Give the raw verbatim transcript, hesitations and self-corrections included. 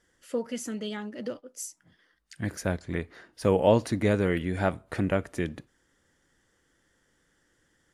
focus on the young adults. Exactly. So altogether, you have conducted